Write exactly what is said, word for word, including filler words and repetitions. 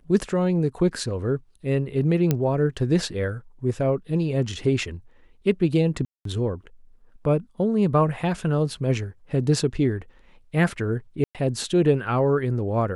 Withdrawing the quicksilver and admitting water to this air without any agitation, it began to be absorbed, but only about half an ounce measure had disappeared after it had stood an hour in the water.